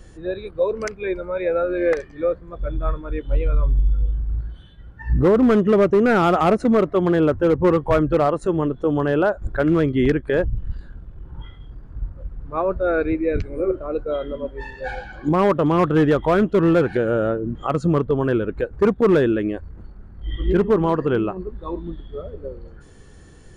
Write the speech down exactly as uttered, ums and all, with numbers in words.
இது வரைக்கும் கவர்மெண்ட்ல இந்த மாதிரி ஏதாவது இலவசமா கண்காண மாதிரி மையம் ஏதாவது கவர்மெண்ட்ல பார்த்தீங்கன்னா அரசு மருத்துவமனையில் திருப்பூர் கோயம்புத்தூர் அரசு மருத்துவமனையில் கண் வங்கி இருக்கு. மாவட்ட ரீதியாக இருக்குங்களா தாலுக்கா அந்த மாதிரி? மாவட்ட மாவட்ட ரீதியாக கோயம்புத்தூரில் இருக்கு, அரசு மருத்துவமனையில் இருக்கு. திருப்பூரில் இல்லைங்க, திருப்பூர் மாவட்டத்தில் இல்லை.